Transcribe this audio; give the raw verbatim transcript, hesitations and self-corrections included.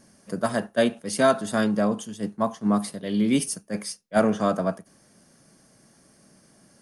tahet täitva seadusandja otsuseid maksumaksjale lihtsateks ja arusaadavateks